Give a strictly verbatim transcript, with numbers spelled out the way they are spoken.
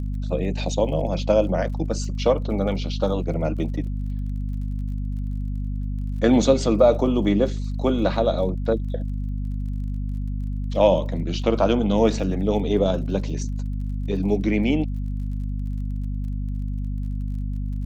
قصاية حصانة وهاشتغل معاكم، بس بشرط إن أنا مش هاشتغل غير مع البنت دي. المسلسل بقى كله بيلف كل حلقة والتانية. اه كان بيشترط عليهم ان هو يسلم لهم ايه بقى، البلاك ليست، المجرمين